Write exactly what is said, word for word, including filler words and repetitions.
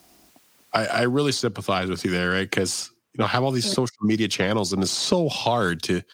I, I really sympathize with you there, right? Because, you know, have all these social media channels and it's so hard to